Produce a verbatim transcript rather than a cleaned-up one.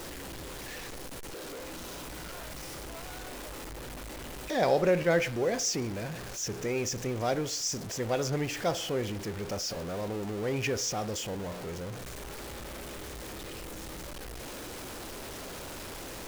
É, obra de arte boa é assim, né? Você tem, você tem, vários, você tem várias ramificações de interpretação, né? Ela não, não é engessada só numa coisa, né?